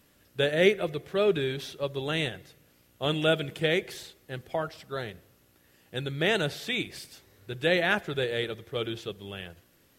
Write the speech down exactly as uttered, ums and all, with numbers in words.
They ate of the produce of the land, unleavened cakes and parched grain. And the manna ceased the day after they ate of the produce of the land.